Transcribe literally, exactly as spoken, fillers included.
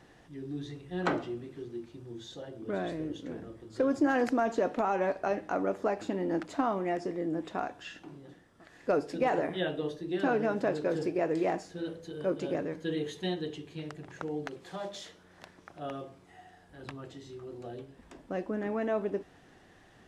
you're losing energy because the key moves sideways right, instead of straight right. up and down. So it's not as much a product, a, a reflection in the tone as it in the touch. Yeah. Goes together. The, yeah, it goes together. Tone, tone, touch to, goes to, together, yes. To, to, Go uh, together. To the extent that you can't control the touch uh, as much as you would like. Like when I went over the